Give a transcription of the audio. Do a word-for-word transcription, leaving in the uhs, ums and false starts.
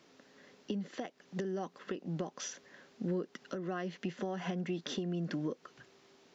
In fact, the log brake box would arrive before Henry came in to work.